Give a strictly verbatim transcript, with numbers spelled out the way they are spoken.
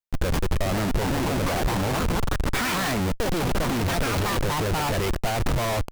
Tehát, nem tudom, hogy a hány kerékpárt, ha